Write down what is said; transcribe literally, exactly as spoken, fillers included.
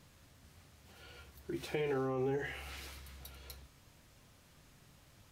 retainer on there.